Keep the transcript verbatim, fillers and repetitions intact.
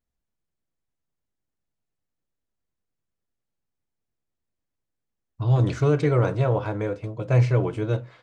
然后你说的这个软件我还没有听过，但是我觉得